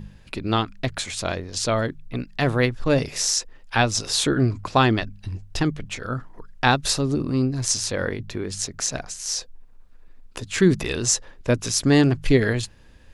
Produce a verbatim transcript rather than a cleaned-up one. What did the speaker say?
You cannot exercise are in every place, as a certain climate and temperature were absolutely necessary to his success. The truth is that this man appears